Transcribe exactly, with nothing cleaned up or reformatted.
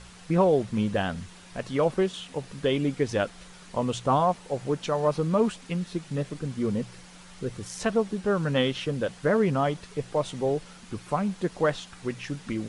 Behold me then, at the office of the Daily Gazette, on the staff of which I was a most insignificant unit, with the settled determination that very night, if possible, to find the quest which should be